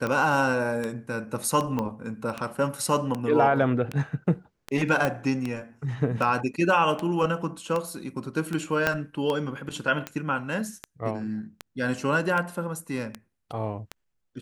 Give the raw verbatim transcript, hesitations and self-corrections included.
انت بقى، انت انت في صدمة، انت حرفيا في صدمة من ايه الواقع. العالم ده؟ ايه بقى الدنيا. بعد كده على طول، وانا كنت شخص، كنت طفل شوية انطوائي، ما بحبش اتعامل كتير مع الناس اه ال... يعني الشغلانة دي قعدت فيها خمس ايام. اه